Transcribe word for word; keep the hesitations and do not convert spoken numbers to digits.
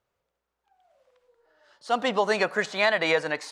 Some people think of Christianity as an